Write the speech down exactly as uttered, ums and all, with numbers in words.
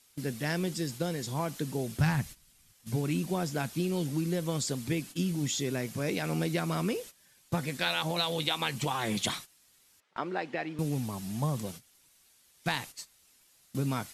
the damage is done. It's hard to go back. Boricuas, Latinos, we live on some big ego shit. Like, pues ella no me llama a mí. ¿Para qué carajo la voy a llamar yo a ella? I'm like that even with my mother. Facts. With my